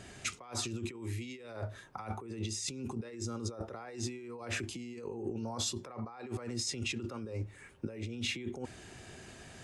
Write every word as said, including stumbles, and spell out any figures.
passos do que eu via há coisa de cinco, dez anos atrás, e eu acho que o nosso trabalho vai nesse sentido também, da gente